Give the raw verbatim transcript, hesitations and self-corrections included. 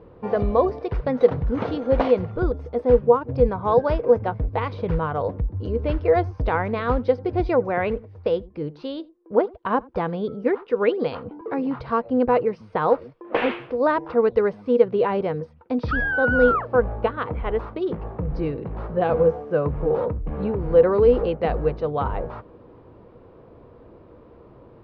the most expensive Gucci hoodie and boots as I walked in the hallway like a fashion model. You think you're a star now just because you're wearing fake Gucci? Wake up, dummy. You're dreaming. Are you talking about yourself? I slapped her with the receipt of the items, and she suddenly forgot how to speak. Dude, that was so cool. You literally ate that witch alive.